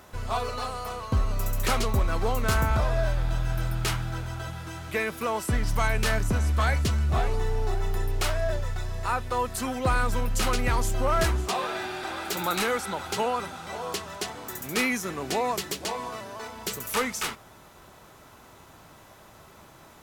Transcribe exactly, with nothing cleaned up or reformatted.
Coming when I want out. Game flow seats right next to Spike. I throw two lines on twenty ounce spray. For my nearest, my quarter. Knees in the water. Some freaks in